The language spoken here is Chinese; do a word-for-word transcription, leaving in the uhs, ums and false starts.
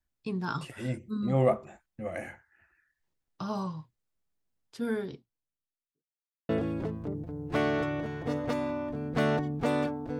硬的啊。甜硬没有嗯，软的这玩意儿。哦，就是